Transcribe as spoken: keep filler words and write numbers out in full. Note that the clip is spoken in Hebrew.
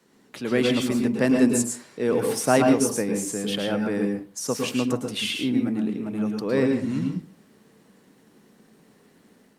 Declaration of Independence of Cyberspace, שהיה בסוף שנות ה-תשעים, אם אני לא טועה.